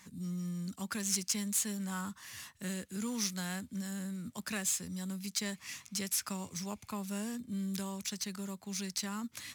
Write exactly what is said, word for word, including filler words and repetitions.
okres dziecięcy na różne okresy, mianowicie dziecko żłobkowe do trzeciego roku życia,